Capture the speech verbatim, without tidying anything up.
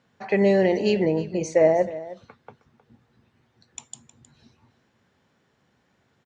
Afternoon and evening, he said.